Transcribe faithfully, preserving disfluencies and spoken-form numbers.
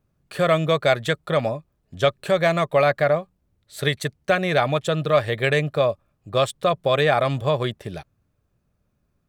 ଯକ୍ଷରଙ୍ଗ କାର୍ଯ୍ୟକ୍ରମ ଯକ୍ଷଗାନ କଳାକାର ଶ୍ରୀ ଚିତ୍ତାନୀ ରାମଚନ୍ଦ୍ର ହେଗେଡ଼େଙ୍କ ଗସ୍ତ ପରେ ଆରମ୍ଭ ହୋଇଥିଲା ।